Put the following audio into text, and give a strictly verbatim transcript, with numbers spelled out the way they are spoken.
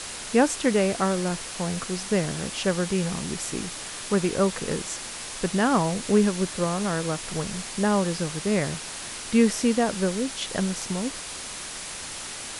Yesterday our left flank was there, at Shevardino, you see, where the oak is, but now we have withdrawn our left wing. Now it is over there. Do you see that village and the smoke?